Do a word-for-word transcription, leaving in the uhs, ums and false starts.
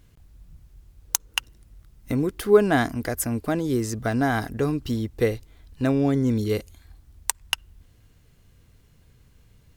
Mmutuo na nkatsenkwan yɛ edziban a dɔm pii pɛ na wɔnyim yɛ.